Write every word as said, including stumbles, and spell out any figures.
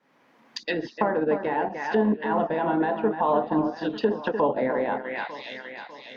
is part of the Gadsden, Alabama Metropolitan Statistical Area.